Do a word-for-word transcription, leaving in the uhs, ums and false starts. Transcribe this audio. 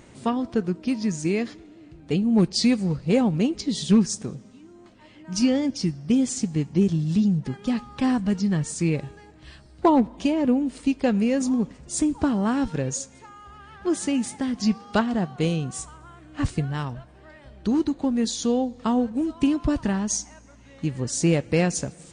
falta do que dizer, tem um motivo realmente justo. Diante desse bebê lindo que acaba de nascer, qualquer um fica mesmo sem palavras. Você está de parabéns. Afinal, tudo começou há algum tempo atrás e você é peça